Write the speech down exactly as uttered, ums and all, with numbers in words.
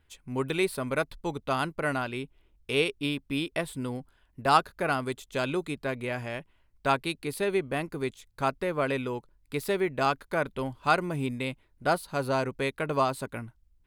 ਮੁੱਢਲੀ ਸਮਰੱਥ ਭੁਗਤਾਨ ਪ੍ਰਣਾਲੀ ਏ ਈ ਪੀ ਐੱਸ ਨੂੰ ਡਾਕਘਰਾਂ ਵਿੱਚ ਚਾਲੂ ਕੀਤਾ ਗਿਆ ਹੈ ਤਾਂ ਕਿ ਕਿਸੇ ਵੀ ਬੈਂਕ ਵਿੱਚ ਖਾਤੇ ਵਾਲੇ ਲੋਕ ਕਿਸੇ ਵੀ ਡਾਕਘਰ ਤੋਂ ਹਰ ਮਹੀਨੇ ਦਸ ਹਜ਼ਾਰ ਰੁਪਏ ਕਢਵਾ ਸਕਣ।